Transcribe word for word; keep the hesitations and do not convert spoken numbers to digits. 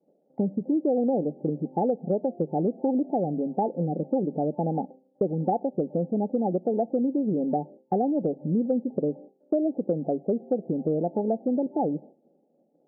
constituye uno de los principales retos de salud pública y ambiental en la República de Panamá. Según datos del Censo Nacional de Población y Vivienda, al año dos mil veintitrés, solo el setenta y seis por ciento de la población del país